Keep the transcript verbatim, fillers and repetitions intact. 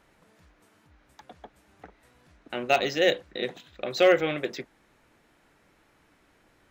And that is it. If I'm sorry if I went a bit too